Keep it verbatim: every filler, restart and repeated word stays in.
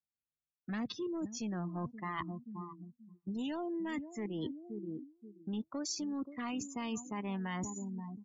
巻餅のほか、祇園祭り、みこしも開催されます。